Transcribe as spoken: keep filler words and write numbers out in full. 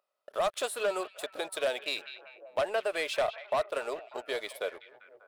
రాక్షసులను చిత్రించడానికి మన్మథవేష పాత్రను ఉపయోగిస్తారు.